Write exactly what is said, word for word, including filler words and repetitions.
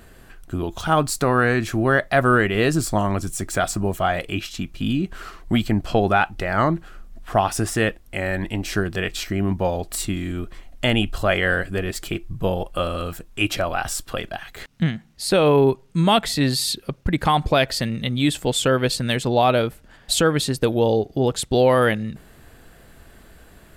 Google Cloud Storage, wherever it is, as long as it's accessible via H T T P, we can pull that down, process it, and ensure that it's streamable to any player that is capable of H L S playback. Mm. So Mux is a pretty complex and, and useful service, and there's a lot of services that we'll, we'll explore and